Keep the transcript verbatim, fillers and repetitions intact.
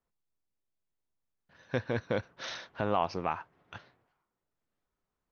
很老是吧？